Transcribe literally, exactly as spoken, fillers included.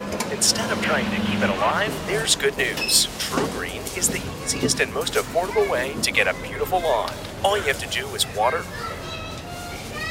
Instead of trying to keep it alive, there's good news. TruGreen is the easiest and most affordable way to get a beautiful lawn. All you have to do is water,